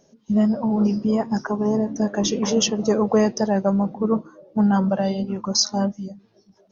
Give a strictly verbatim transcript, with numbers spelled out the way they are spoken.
Ivan Uwibia akaba yaratakaje ijisho rye ubwo yataraga amakuru mu ntambara ya Yugoslavia